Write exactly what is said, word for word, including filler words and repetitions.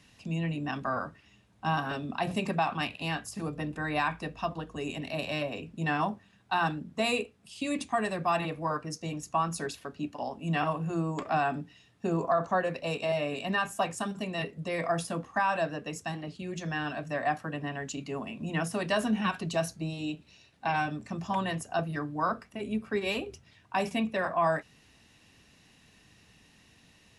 community member. Um, I think about my aunts who have been very active publicly in A A, you know, um, they, huge part of their body of work is being sponsors for people, you know, who, um, who are part of A A. And that's like something that they are so proud of, that they spend a huge amount of their effort and energy doing, you know, so it doesn't have to just be um, components of your work that you create. I think there are